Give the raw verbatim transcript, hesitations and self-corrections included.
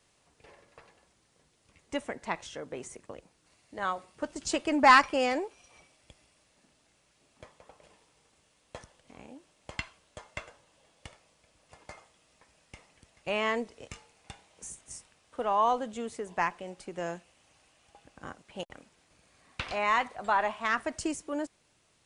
different texture basically. Now put the chicken back in. Okay. And put all the juices back into the uh, pan. Add about a half a teaspoon of